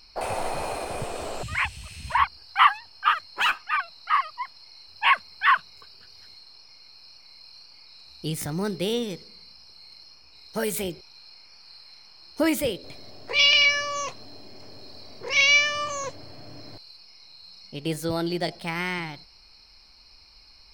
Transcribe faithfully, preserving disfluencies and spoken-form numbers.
Is someone there? Who is it? Who is it? It is only the cat.